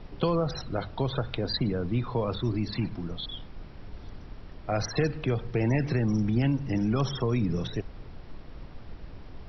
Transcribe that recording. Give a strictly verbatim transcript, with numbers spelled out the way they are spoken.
todas las cosas que hacía, dijo a sus discípulos: haced que os penetren bien en los oídos